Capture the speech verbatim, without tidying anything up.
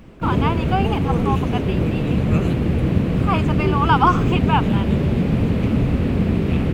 ก่อนหน้านี้ก็เห็นทำตัวปกติดีใครจะไปรู้ล่ะว่าคิดแบบนั้น